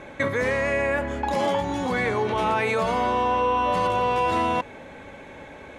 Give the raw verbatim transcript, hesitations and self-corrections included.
Ver com o eu maior.